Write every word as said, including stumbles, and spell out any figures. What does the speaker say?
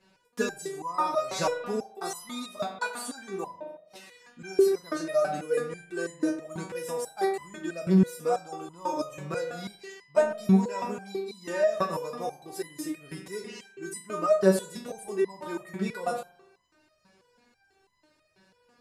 Côte d'Ivoire, Japon à suivre absolument. Le secrétaire général de l'ONU plaide pour une présence accrue de la MINUSMA dans le nord du Mali. Ban Ki-moon a remis hier un rapport au Conseil de sécurité. Le diplomate a se dit profondément préoccupé quand la